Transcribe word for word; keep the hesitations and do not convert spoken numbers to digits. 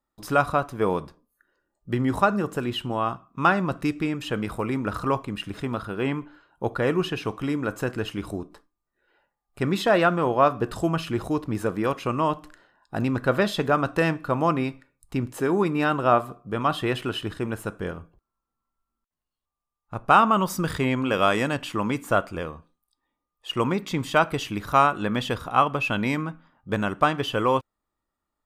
מוצלחת ועוד. במיוחד נרצה לשמוע מהם הטיפים שהם יכולים לחלוק עם שליחים אחרים או כאלו ששוקלים לצאת לשליחות. כמי שהיה מעורב בתחום השליחות מזוויות שונות, אני מקווה שגם אתם, כמוני, תמצאו עניין רב במה שיש לשליחים לספר. הפעם אנו שמחים לראיין את שלומית סטלר. שלומית שימשה כשליחה למשך ארבע שנים בין אלפיים ושלוש